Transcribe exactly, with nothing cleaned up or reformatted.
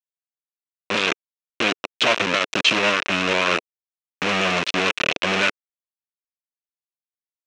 talking about that you are who you are when no one's looking. I mean, that